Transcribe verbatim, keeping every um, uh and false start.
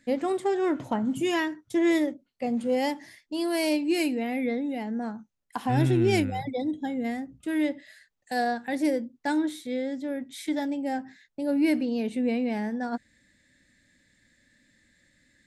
觉中秋就是团聚啊，就是感觉因为月圆人圆嘛，好像是月圆嗯，人团圆，就是呃，而且当时就是吃的那个那个月饼也是圆圆的。